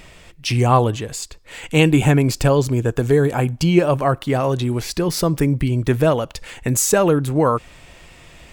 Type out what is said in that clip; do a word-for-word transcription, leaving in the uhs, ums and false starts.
geologist. Andy Hemmings tells me that the very idea of archaeology was still something being developed, and Sellard's work